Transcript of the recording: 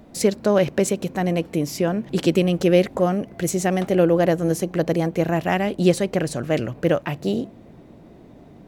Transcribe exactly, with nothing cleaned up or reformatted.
ciertas especies que están en extinción y que tienen que ver con precisamente los lugares donde se explotarían tierras raras, y eso hay que resolverlo. Pero aquí